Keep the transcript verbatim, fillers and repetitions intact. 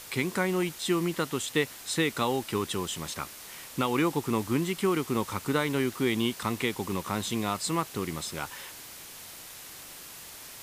見解の一致を見たとして成果を強調しました。なお両国の軍事協力の拡大の行方に関係国の関心が集まっておりますが、